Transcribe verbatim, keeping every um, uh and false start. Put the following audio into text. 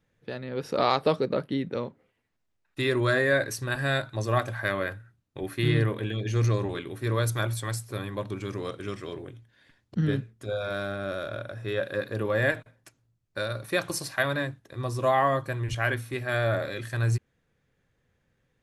يعني بس اعتقد اكيد اه. في رواية اسمها مزرعة الحيوان، وفي امم. رو... اللي- جورج أورويل، وفي رواية اسمها ألف وتسعمية وستة وثمانين برضو جورج جورج أورويل. امم. بت آه، هي روايات آه، فيها قصص حيوانات. مزرعة كان مش عارف فيها الخنازير